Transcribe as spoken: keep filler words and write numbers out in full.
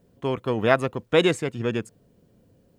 autorkou viac ako päťdesiat vedec